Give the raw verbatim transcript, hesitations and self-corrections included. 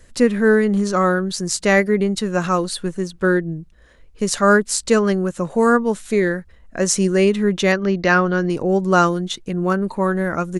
lifted her in his arms and staggered into the house with his burden, his heart stilling with a horrible fear as he laid her gently down on the old lounge in one corner of the